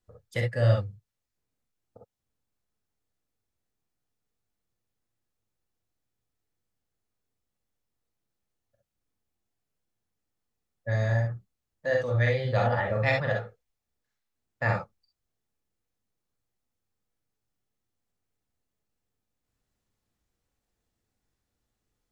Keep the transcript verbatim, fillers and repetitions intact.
Trái cơm. À, thế tôi phải gỡ lại câu khác mới được. Nào.